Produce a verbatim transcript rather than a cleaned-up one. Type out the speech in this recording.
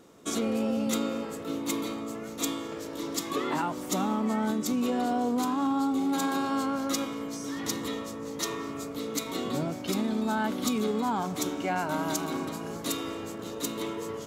Out from under your long locks, looking like you long forgot.